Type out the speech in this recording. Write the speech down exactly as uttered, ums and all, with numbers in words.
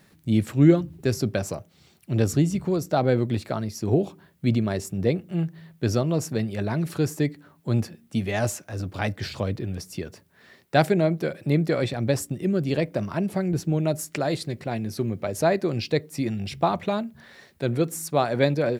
Je früher, desto besser. Und das Risiko ist dabei wirklich gar nicht so hoch, wie die meisten denken, besonders wenn ihr langfristig und divers, also breit gestreut investiert. Dafür nehmt ihr, nehmt ihr euch am besten immer direkt am Anfang des Monats gleich eine kleine Summe beiseite und steckt sie in einen Sparplan. Dann wird es zwar eventuell